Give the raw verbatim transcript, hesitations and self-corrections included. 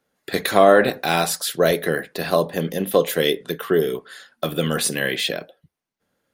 Picard asks Riker to help him infiltrate the crew of the mercenary ship.